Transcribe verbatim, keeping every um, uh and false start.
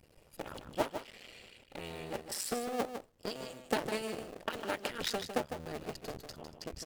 för andra. Så inte det, alla kanske inte har möjlighet att ta till